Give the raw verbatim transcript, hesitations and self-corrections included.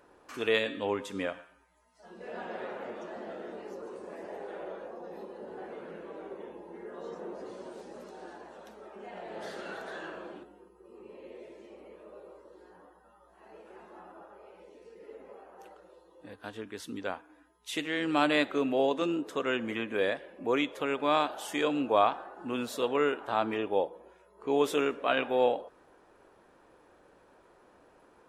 들에 놓을지며 네, 다시 읽겠습니다. 칠 일 만에 그 모든 털을 밀되 머리털과 수염과 눈썹을 다 밀고 그 옷을 빨고